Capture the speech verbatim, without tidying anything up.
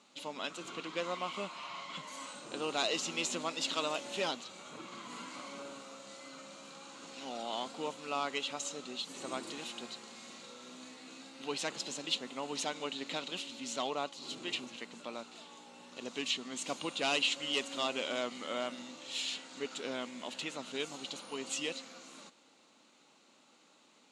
Formel eins als Pay Together mache. Also da ist die nächste Wand nicht gerade weit entfernt. Oh, Kurvenlage, ich hasse dich. Dieser Wagen driftet. Wo ich sage, das besser nicht mehr. Genau, wo ich sagen wollte, der Karre driftet wie Sau, da hat das Bildschirm sich weggeballert. Ja, der Bildschirm ist kaputt. Ja, ich spiele jetzt gerade ähm, ähm, mit ähm, auf Tesafilm, habe ich das projiziert.